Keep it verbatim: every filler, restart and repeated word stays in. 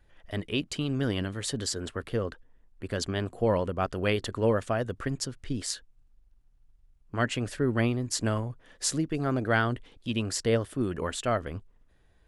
and eighteen million of her citizens were killed because men quarreled about the way to glorify the Prince of Peace. Marching through rain and snow, sleeping on the ground, eating stale food, or starving,